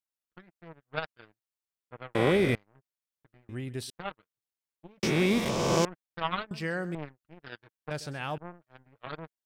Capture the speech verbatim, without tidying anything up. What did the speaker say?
pre-created records that are waiting to be rediscovered. Each week, Sean, Jeremy, and Peter discuss an album and the artist's